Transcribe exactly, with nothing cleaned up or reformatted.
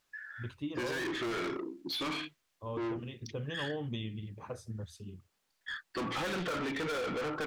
بكتير اه. تزهق ف صح؟ اه، مم. التمرين التمرين عموما بي- بي- بيحسن نفسيا. طب هل انت قبل كده جربت